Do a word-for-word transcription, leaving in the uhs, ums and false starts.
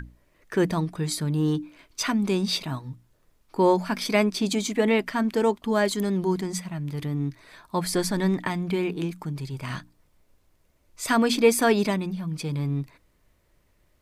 그 덩쿨손이 참된 실형, 고 확실한 지주 주변을 감도록 도와주는 모든 사람들은 없어서는 안 될 일꾼들이다. 사무실에서 일하는 형제는